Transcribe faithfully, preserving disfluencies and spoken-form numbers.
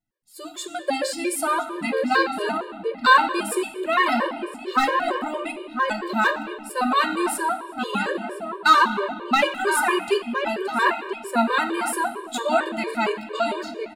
सूक्ष्मदर्शी साफ देखलाक सँ आरबीसी प्रायः हाइपोक्रोमिक अर्थात सामान्य सँ पीयर आ माइक्रोसाइटिक अर्थात सामान्य सँ छोट देखाइत अछि।